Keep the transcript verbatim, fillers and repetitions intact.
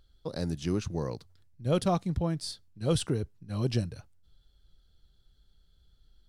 and the Jewish world. No talking points, no script, no agenda.